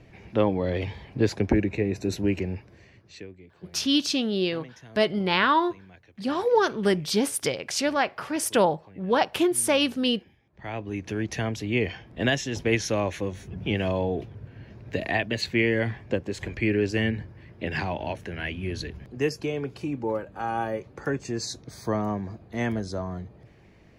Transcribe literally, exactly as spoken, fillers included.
Don't worry. This computer case this weekend, she'll get clean. Teaching you, but now y'all want logistics. You're like, Crystal, what can save me? Probably three times a year. And that's just based off of, you know, the atmosphere that this computer is in and how often I use it. This gaming keyboard I purchased from Amazon.